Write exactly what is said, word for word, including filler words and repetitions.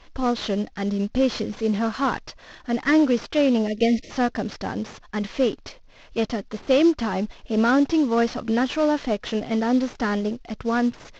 repulsion and impatience in her heart, an angry straining against circumstance and fate, yet at the same time a mounting voice of natural affection and understanding at once